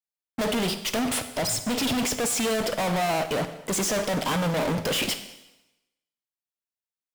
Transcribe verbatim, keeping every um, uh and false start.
Natürlich stimmt, dass wirklich nichts passiert, aber ja, das ist halt dann auch nochmal ein Unterschied.